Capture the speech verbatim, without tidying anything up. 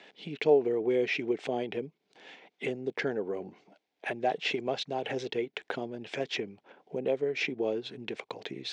He told her where she would find him, in the Turner room, and that she must not hesitate to come and fetch him whenever she was in difficulties.